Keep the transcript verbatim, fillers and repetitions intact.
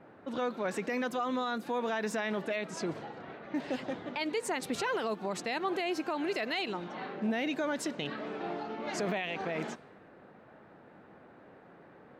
Rookworst. Ik denk dat we allemaal aan het voorbereiden zijn op de erwtensoep. En dit zijn speciale rookworsten, hè? Want deze komen niet uit Nederland. Nee, die komen uit Sydney. Zover ik weet.